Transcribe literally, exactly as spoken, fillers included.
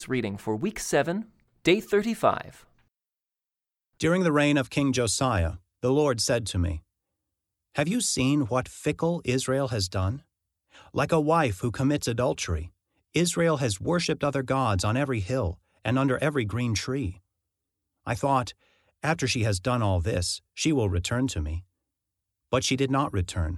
Reading for Week seven, Day thirty-five. During the reign of King Josiah, the Lord said to me, "Have you seen what fickle Israel has done? Like a wife who commits adultery, Israel has worshipped other gods on every hill and under every green tree. I thought, after she has done all this, she will return to me. But she did not return,